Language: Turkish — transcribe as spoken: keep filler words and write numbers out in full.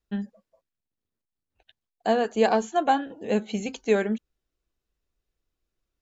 Hı. Evet ya aslında ben e, fizik diyorum.